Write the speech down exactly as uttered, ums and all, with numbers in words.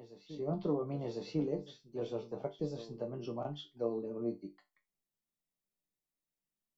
S'hi van trobar mines de sílex i els artefactes d'assentaments humans del neolític.